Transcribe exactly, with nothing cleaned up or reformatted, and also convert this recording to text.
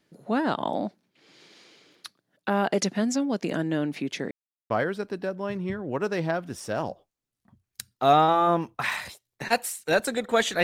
Well, uh, it depends on what the unknown future is. Buyers at the deadline here, what do they have to sell? Um, that's that's a good question.